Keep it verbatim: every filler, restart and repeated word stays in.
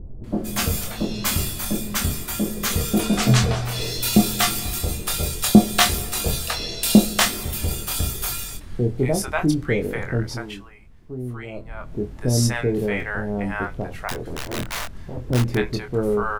Okay, so that's pre-fader, essentially freeing up the send fader and the track fader. I tend to prefer